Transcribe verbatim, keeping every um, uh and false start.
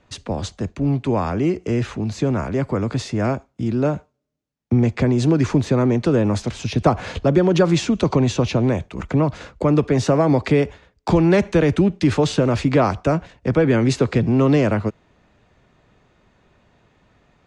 risposte puntuali e funzionali a quello che sia il meccanismo di funzionamento delle nostre società. L'abbiamo già vissuto con i social network, no? Quando pensavamo che connettere tutti fosse una figata e poi abbiamo visto che non era così.